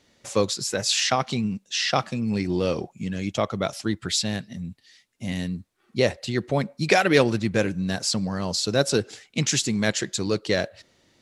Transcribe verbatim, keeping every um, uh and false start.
folks, it's that's shocking, shockingly low. You know, you talk about three percent and, and yeah, to your point, you got to be able to do better than that somewhere else. So that's an interesting metric to look at.